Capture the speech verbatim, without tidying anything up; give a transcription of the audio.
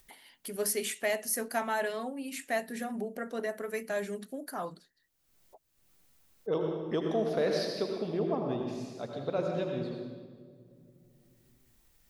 que você espeta o seu camarão e espeta o jambu para poder aproveitar junto com o caldo. Eu, eu confesso que eu comi uma vez, aqui em Brasília mesmo.